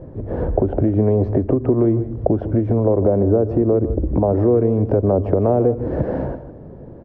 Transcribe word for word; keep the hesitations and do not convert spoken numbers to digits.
cu sprijinul Institutului, cu sprijinul organizațiilor majore internaționale,